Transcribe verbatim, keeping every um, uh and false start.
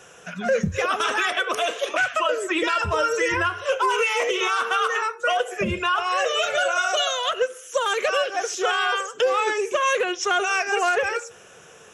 अरे पसीना पसीना, अरे यार पसीना, सागर शाह, सागर शाह